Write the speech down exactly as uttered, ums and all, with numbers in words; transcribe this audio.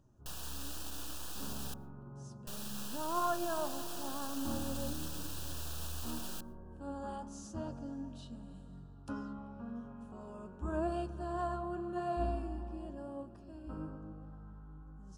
Spend all your time waiting for that second chance, for a break that would make it okay.